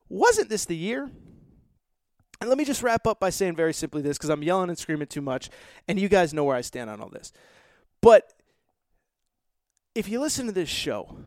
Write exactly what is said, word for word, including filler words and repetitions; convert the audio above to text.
Wasn't this the year? And let me just wrap up by saying very simply this, because I'm yelling and screaming too much, and you guys know where I stand on all this. But if you listen to this show,